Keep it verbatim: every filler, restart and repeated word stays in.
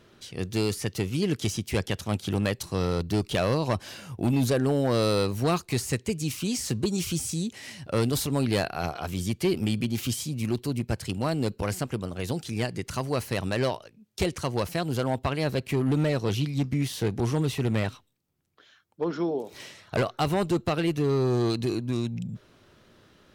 de cette ville qui est située à quatre-vingts kilomètres de Cahors, où nous allons euh, voir que cet édifice bénéficie, euh, non seulement il est à, à visiter, mais il bénéficie du loto du patrimoine pour la simple et bonne raison qu'il y a des travaux à faire. Mais alors, quels travaux à faire? Nous allons en parler avec le maire Gilles Liébus. Bonjour monsieur le maire. Bonjour. Alors, avant de parler de... de, de